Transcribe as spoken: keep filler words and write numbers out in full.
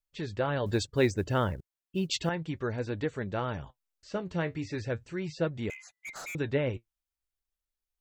Each dial displays the time. Each timekeeper has a different dial. Some timepieces have three subdials. The day,